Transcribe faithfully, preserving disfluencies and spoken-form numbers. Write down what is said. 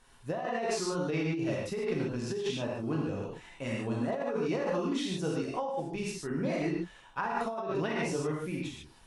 That excellent lady had taken a position at the window, and whenever the evolutions of the awful beast permitted, I caught a glance of her features.